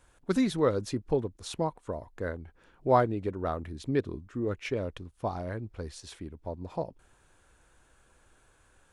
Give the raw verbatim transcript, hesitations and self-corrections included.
With these words he pulled up the smock-frock, and, winding it round his middle, drew a chair to the fire and placed his feet upon the hob.